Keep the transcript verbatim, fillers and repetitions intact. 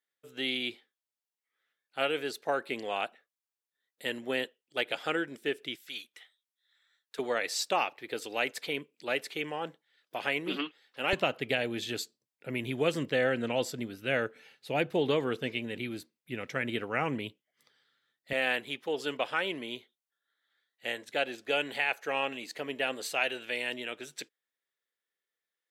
the out of his parking lot and went like one hundred fifty feet to where I stopped because the lights came lights came on behind me. Mm-hmm. And I thought the guy was just, I mean, he wasn't there. And then all of a sudden he was there. So I pulled over thinking that he was, you know, trying to get around me. And he pulls in behind me and he's got his gun half drawn and he's coming down the side of the van, you know, because it's a,